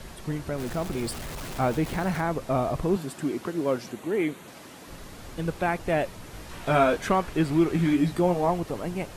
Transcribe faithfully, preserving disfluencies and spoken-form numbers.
green-friendly companies, uh, they kind of have uh, opposed this to a pretty large degree. And the fact that uh, Trump is he's going along with them, and yet